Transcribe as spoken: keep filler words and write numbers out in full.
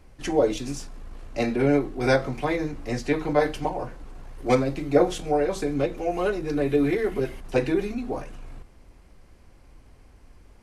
situations and doing it without complaining and still come back tomorrow when they can go somewhere else and make more money than they do here, but they do it anyway.